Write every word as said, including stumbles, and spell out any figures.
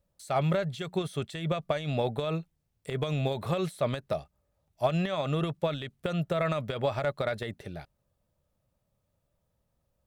ସାମ୍ରାଜ୍ୟକୁ ସୂଚେଇବା ପାଇଁ ମୋଗଲ୍ ଏବଂ ମୋଘଲ୍ ସମେତ ଅନ୍ୟ ଅନୁରୂପ ଲିପ୍ୟନ୍ତରଣ ବ୍ୟବହାର କରାଯାଇଥିଲା ।